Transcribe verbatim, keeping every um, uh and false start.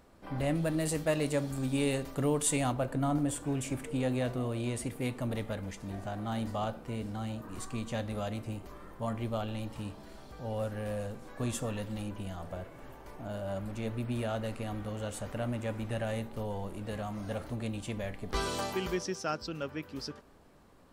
Dam बनने से पहले जब ये करोड़ से यहाँ पर कनान में स्कूल शिफ्ट किया गया तो ये सिर्फ एक कमरे पर मुश्तमिल था, ना ही बात थे, ना ही इसकी चार दीवारी थी, बाउंड्री वाल नहीं थी और कोई सहूलत नहीं थी यहाँ पर। आ, मुझे अभी भी याद है कि हम दो हज़ार सत्रह में जब इधर आए तो इधर हम दरख्तों के नीचे बैठ के स्पिलवे से सात सौ नब्बे क्यूसेक